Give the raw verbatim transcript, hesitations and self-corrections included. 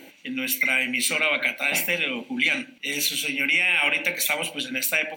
en nuestra emisora Bacatá Estéreo, Julián. Eh, su señoría, ahorita que estamos pues en esta época